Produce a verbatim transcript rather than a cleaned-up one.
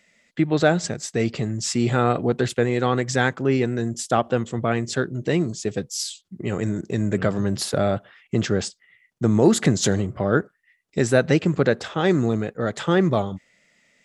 people's assets. They can see how what they're spending it on exactly, and then stop them from buying certain things if it's, you know, in in the government's uh, interest. The most concerning part is that they can put a time limit or a time bomb